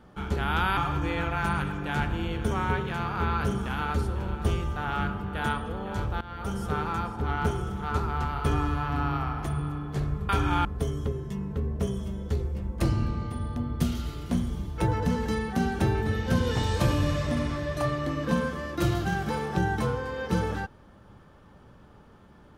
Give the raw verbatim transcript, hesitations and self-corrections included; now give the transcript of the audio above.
จาเวราจานิพายาจาสุขิตาจาโหตาสาพันธา